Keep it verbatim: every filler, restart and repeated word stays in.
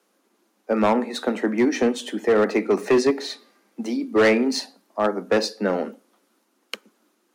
Among his contributions to theoretical physics, D-branes are the best known.